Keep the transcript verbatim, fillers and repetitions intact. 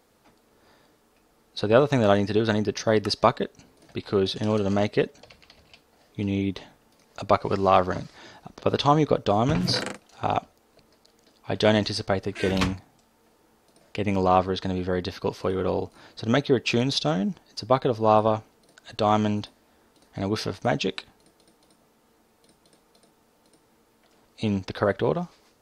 So the other thing that I need to do is I need to trade this bucket, because in order to make it, you need a bucket with lava in it. By the time you've got diamonds, uh, I don't anticipate that getting getting lava is going to be very difficult for you at all. So to make your attune stone, it's a bucket of lava, a diamond, and a whiff of magic in the correct order.